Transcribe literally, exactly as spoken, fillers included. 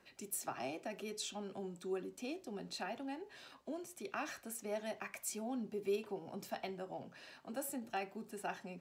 Die zwei, da geht es schon um Dualität, um Entscheidungen. Und die acht, das wäre Aktion, Bewegung und Veränderung. Und das sind drei gute Sachen